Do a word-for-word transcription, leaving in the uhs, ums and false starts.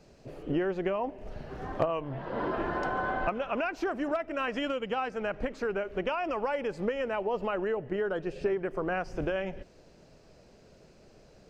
years ago. Um, I'm, not, I'm not sure if you recognize either of the guys in that picture. The, the guy on the right is me, and that was my real beard. I just shaved it for Mass today.